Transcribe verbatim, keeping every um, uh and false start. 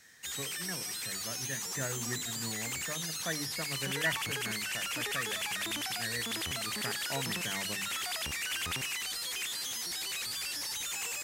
But you know what it says, like, you don't go with the norm. So I'm going to play you some of the lesser known tracks. I say lesser known, because they're every single track on this album.